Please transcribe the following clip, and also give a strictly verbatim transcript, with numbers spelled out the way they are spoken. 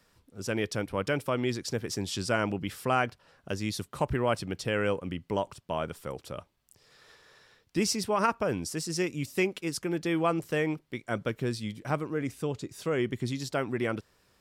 as any attempt to identify music snippets in Shazam will be flagged as use of copyrighted material and be blocked by the filter. This is what happens. This is it. You think it's going to do one thing because you haven't really thought it through, because you just don't really understand.